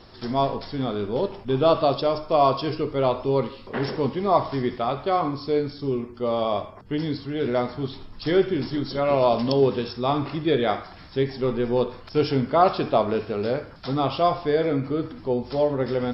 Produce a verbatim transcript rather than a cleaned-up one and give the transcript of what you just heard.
Prima opțiunea de vot. De data aceasta, acești operatori își continuă activitatea în sensul că, prin instruire, le-am spus, cel târziu seara la nouă, deci la închiderea secțiilor de vot, să-și încarce tabletele, în așa fel încât, conform reglementării,